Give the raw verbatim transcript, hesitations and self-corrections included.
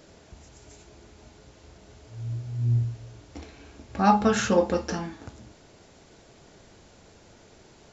папа шепотом